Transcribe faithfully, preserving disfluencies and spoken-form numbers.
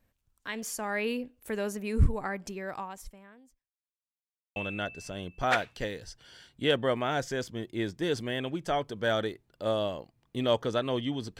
I'm sorry for those of you who are Dear Oz fans. On a Not the Same podcast. Yeah, bro, my assessment is this, man, and we talked about it, uh, you know, because I know you was